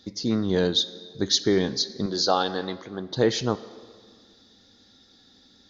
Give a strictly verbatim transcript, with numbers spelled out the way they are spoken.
eighteen years of experience in design and implementation of